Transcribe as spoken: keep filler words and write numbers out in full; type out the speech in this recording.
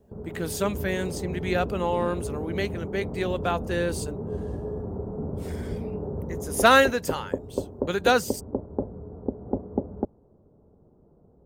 because some fans seem to be up in arms, and are we making a big deal about this? And it's a sign of the times, but it does